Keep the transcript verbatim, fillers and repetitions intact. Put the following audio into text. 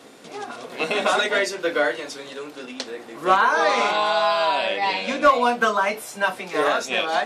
Yeah. Like Rise of the Guardians when you don't believe it. Like, right. Right. right! You don't want the lights snuffing out, yes, yes. Right?